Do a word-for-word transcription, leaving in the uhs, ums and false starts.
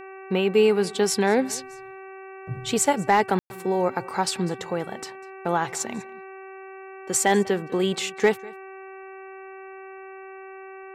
Maybe it was just nerves? She sat back on the floor across from the toilet, relaxing. The scent of bleach drifted